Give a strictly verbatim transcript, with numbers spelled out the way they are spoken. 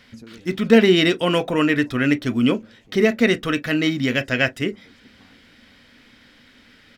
Itunda rĩrĩ onokorwo nĩ rĩtũre nĩ kĩgunyo kĩrĩa kĩrĩ tũrĩkanĩirie gatagati